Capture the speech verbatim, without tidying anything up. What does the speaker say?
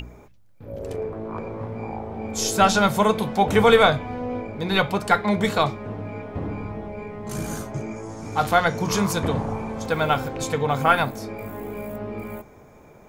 Сега ще ме фърнат от покрива ли, бе? Миналия път как ме убиха? А това е ме кученцето. Ще, ме нах... ще го нахранят.